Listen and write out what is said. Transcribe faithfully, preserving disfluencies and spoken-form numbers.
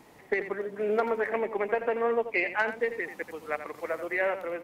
Sí, nada más déjame comentar también lo que antes, este, pues la Procuraduría a través